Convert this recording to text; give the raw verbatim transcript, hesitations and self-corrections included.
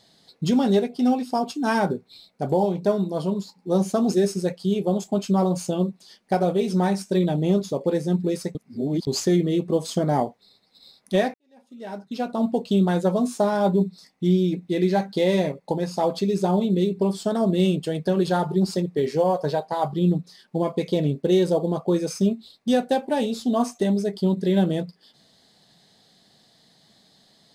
de maneira que não lhe falte nada, tá bom? Então, nós vamos, lançamos esses aqui, vamos continuar lançando cada vez mais treinamentos, ó, por exemplo, esse aqui, o seu e-mail profissional. É aquele afiliado que já está um pouquinho mais avançado e ele já quer começar a utilizar um e-mail profissionalmente, ou então ele já abriu um C N P J, já está abrindo uma pequena empresa, alguma coisa assim, e até para isso nós temos aqui um treinamento